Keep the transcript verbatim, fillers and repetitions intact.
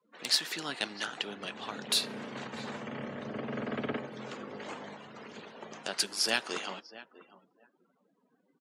Makes me feel like I'm not doing my part. That's exactly how exactly how